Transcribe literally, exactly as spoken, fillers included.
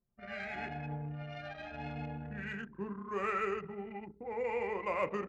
Chi credo la